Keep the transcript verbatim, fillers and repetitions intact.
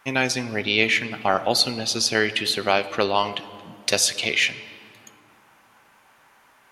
Ionizing radiation are also necessary to survive prolonged desiccation.